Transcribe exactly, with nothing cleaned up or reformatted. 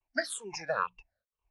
Listen to that.